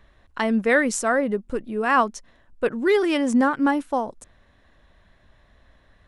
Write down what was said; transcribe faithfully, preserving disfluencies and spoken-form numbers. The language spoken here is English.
I am very sorry to put you out, but really it is not my fault.